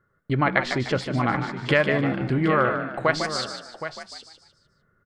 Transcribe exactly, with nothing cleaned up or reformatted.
you might actually just want to get in, do your quests,